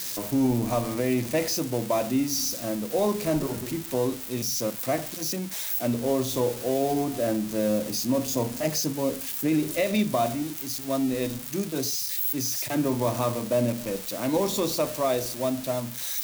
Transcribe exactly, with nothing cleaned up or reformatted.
who have very flexible bodies, and all kind of people is uh, practicing, and also old and uh, is not so flexible. Really, everybody is when they do this is kind of uh, have a benefit. I'm also surprised one time